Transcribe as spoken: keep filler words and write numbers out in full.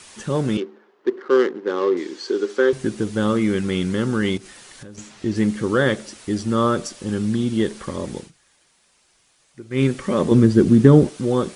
tell me the current value. So the fact that the value in main memory has, is incorrect is not an immediate problem. The main problem is that we don't want